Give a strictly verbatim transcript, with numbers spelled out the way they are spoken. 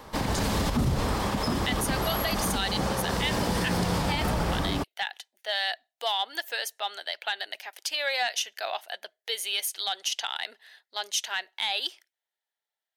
And so what they decided was that after careful planning, that the bomb, the first bomb that they planned in the cafeteria, should go off at the busiest lunchtime, lunchtime A,